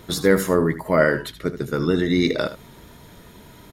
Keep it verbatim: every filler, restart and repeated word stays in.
was therefore required to put the validity of